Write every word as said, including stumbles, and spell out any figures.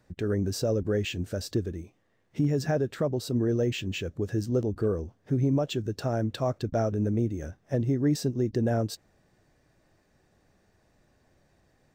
during the celebration festivity. He has had a troublesome relationship with his little girl, who he much of the time talked about in the media, and he recently denounced